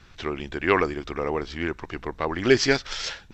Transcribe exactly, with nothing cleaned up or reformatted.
del Interior, la directora de la Guardia Civil, el propio Pablo Iglesias,